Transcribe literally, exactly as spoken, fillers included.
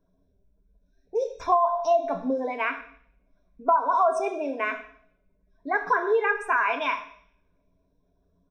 นี่โทรเองกับมือเลยนะบอกว่าโอเชียนวิวนะแล้วคนที่รับสายเนี่ย